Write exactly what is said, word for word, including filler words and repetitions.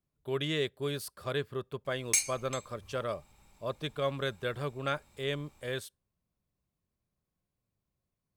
କୋଡ଼ିଏ ଏକୋଇଶ ଖରିଫ ଋତୁ ପାଇଁ ଉତ୍ପାଦନ ଖର୍ଚ୍ଚର ଅତିକମ୍‌ରେ ଦେଢ଼ଗୁଣା ଏମ୍ ଏସ୍